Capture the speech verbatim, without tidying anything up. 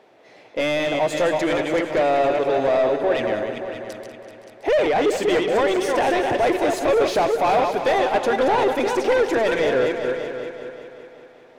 And I'll start doing a quick uh, little uh, recording here. Hey, I used to be a boring, static, lifeless Photoshop file, but then I turned to life thanks to Character Animator.